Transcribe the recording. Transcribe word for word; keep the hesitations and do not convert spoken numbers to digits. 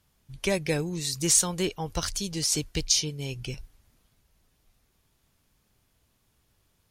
Gagaouze descendait en partie de ces Petchénègues.